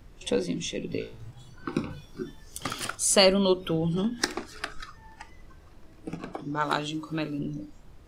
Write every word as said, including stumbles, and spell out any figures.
Gostosinho o cheiro dele. Sérum noturno. Embalagem como é linda.